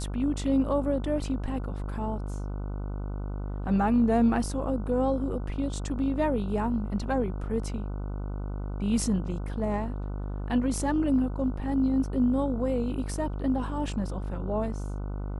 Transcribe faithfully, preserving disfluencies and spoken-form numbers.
disputing over a dirty pack of cards. Among them I saw a girl who appeared to be very young and very pretty, decently clad, and resembling her companions in no way except in the harshness of her voice,